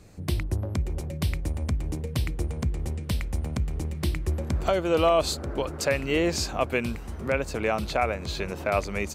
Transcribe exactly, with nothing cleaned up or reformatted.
Over the last, what, ten years, I've been relatively unchallenged in the thousand metre